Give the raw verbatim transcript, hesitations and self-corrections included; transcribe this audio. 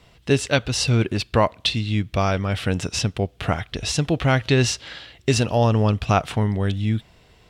This episode is brought to you by my friends at Simple Practice. Simple Practice is an all-in-one platform where you